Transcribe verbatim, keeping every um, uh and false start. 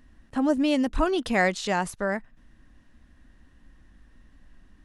Come with me in the pony carriage, Jasper.